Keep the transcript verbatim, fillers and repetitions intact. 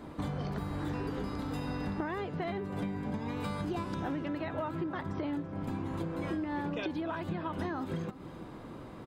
Alright, Finn? Yeah. Are we going to get walking back soon? No. Did you like your hot milk?